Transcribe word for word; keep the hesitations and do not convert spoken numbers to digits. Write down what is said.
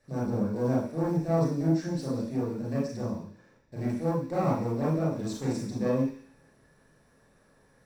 Now they'll have forty thousand new troops on the field at the next dawn, and before God will wipe out the disgrace of today,